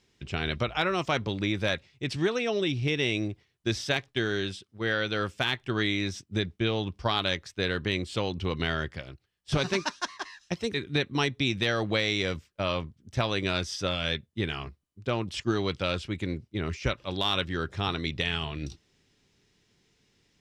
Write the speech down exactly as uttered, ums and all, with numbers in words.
to China. But I don't know if I believe that. It's really only hitting the sectors where there are factories that build products that are being sold to America. So I think I think that might be their way of of telling us, uh, you know, don't screw with us. We can, you know, shut a lot of your economy down.